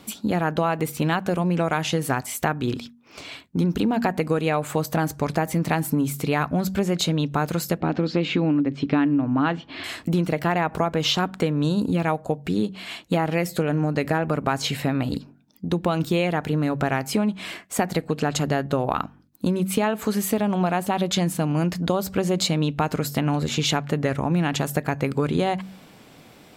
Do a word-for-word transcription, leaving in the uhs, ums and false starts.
iar a doua destinată romilor așezați, stabili. Din prima categorie au fost transportați în Transnistria unsprezece mii patru sute patruzeci și unu de țigani nomazi, dintre care aproape șapte mii erau copii, iar restul în mod egal bărbați și femei. După încheierea primei operațiuni, s-a trecut la cea de-a doua. Inițial fuseseră numărați la recensământ douăsprezece mii patru sute nouăzeci și șapte de romi în această categorie,